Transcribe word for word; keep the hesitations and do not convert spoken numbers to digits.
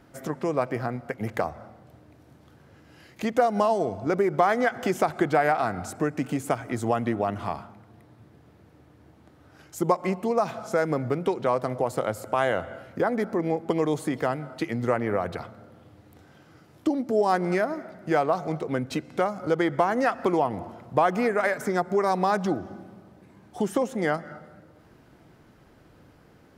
struktur latihan teknikal. Kita mahu lebih banyak kisah kejayaan seperti kisah Izwandi Wanha. Sebab itulah saya membentuk Jawatankuasa Aspire yang dipengerusikan Cik Indrani Raja. Tumpuannya ialah untuk mencipta lebih banyak peluang bagi rakyat Singapura maju, khususnya